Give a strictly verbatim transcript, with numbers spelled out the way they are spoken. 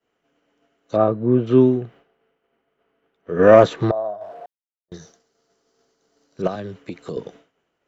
Kaguzu, Rajma, Lime Pickle.